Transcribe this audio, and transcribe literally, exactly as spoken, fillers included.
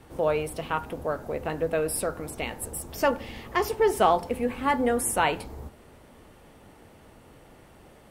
employees to have to work with under those circumstances. So as a result, if you had no site,